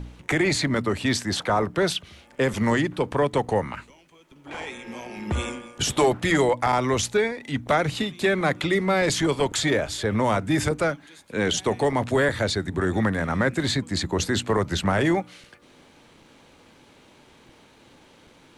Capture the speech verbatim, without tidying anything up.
Κρίση μετοχή στις κάλπες ευνοεί το πρώτο κόμμα, στο οποίο άλλωστε υπάρχει και ένα κλίμα αισιοδοξίας, ενώ αντίθετα στο κόμμα που έχασε την προηγούμενη αναμέτρηση της εικοστής πρώτης Μαΐου